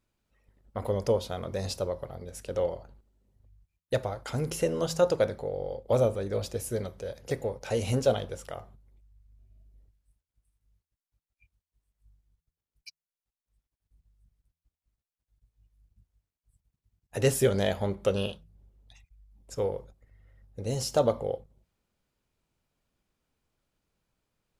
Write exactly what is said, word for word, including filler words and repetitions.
まあ、この当社の電子タバコなんですけど、やっぱ換気扇の下とかでこう、わざわざ移動して吸うのって結構大変じゃないですか。あですよね、本当に。そう。電子タバコ。